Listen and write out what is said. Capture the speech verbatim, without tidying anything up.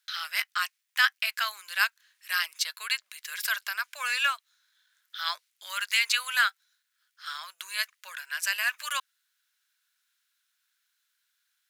हांवें आत्तां एका हुंदराक रांदचे कूडींत भितर सरतना पळयलो. हांव अर्दें जेवलां. हांव दुयेंत पडना जाल्यार पुरो.